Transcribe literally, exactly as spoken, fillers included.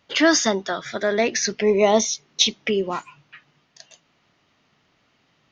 Natural Center for the Lake Superior Chippewa.